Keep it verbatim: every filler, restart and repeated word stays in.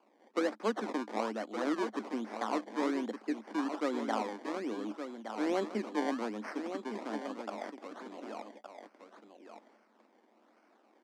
For a purchasing power that ranges between twelve trillion dollars to fifteen trillion dollars annually, and control more than sixty percent of all personal wealth.